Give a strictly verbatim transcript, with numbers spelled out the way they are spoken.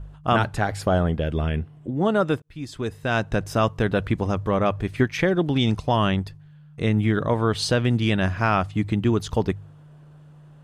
Um, Not tax filing deadline. One other piece with that that's out there that people have brought up, if you're charitably inclined and you're over seventy and a half, you can do what's called a